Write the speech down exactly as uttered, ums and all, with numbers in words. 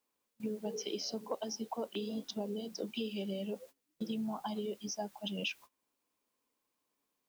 yubatse isoko azi ko iyi toilette (ubwiherero) irimo ariyo izakoreshwa